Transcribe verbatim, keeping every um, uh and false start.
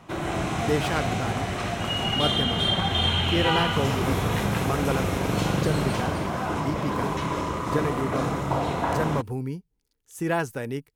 देशाभिमानी, मध्यमा, केरला कौमुदी, मङ्गलम, चन्द्रिका, दीपिका, जनयुगम, जन्मभूमि, सिराज दैनिक